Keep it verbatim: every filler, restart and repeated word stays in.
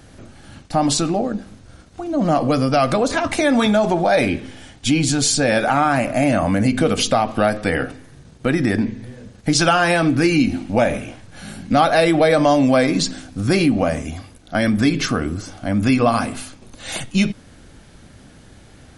Thomas said, Lord, we know not whither thou goest. How can we know the way? Jesus said, I am. And he could have stopped right there, but he didn't. He said, I am the way. Not a way among ways, the way. I am the truth. I am the life. You